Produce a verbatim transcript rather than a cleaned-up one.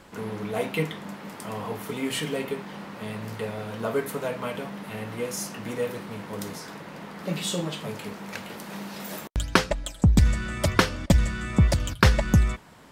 to like it. Uh, hopefully you should like it and uh, love it for that matter, and yes, to be there with me always. Thank you so much. Thank you. Thank you.